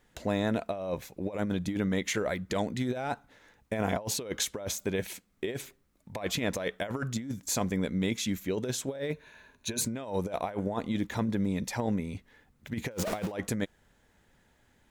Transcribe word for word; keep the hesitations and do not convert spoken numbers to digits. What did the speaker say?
plan of what I'm going to do to make sure I don't do that. And I also express that if, if by chance I ever do something that makes you feel this way, just know that I want you to come to me and tell me, because I'd like to make